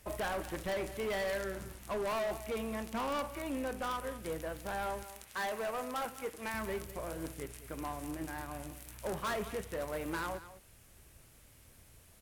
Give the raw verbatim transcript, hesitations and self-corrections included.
walked out to take the air, a walking and talking, the daughter did a vow. I will and must get married, for the fits come on me now. Oh, hush, you silly mouse.